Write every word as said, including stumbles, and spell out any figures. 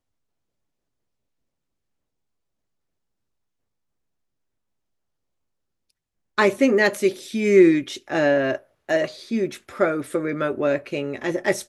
I think that's a huge, uh, a huge pro for remote working, es-